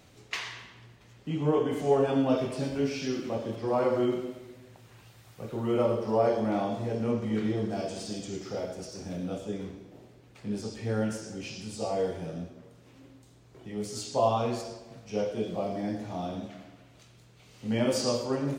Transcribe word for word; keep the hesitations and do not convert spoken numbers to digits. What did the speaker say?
He grew up before him like a tender shoot, like a dry root, like a root out of dry ground. He had no beauty or majesty to attract us to him, nothing in his appearance that we should desire him. He was despised, rejected by mankind, a man of suffering,